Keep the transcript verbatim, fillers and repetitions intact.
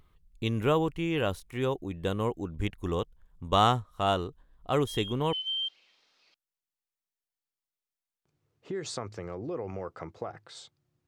ইন্দ্ৰাৱতী ৰাষ্ট্ৰীয় উদ্যানৰ উদ্ভিদকূলত বাঁহ, শাল আৰু চেগুনৰ Here's something a little more complex.